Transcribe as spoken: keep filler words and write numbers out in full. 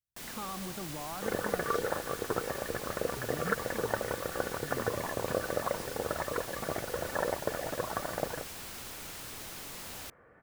Come with a rod of correction.